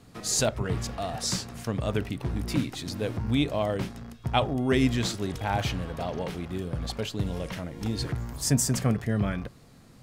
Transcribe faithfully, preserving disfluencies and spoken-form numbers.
separates us from other people who teach, is that we are outrageously passionate about what we do, and especially in electronic music. Since since coming to Pyramind,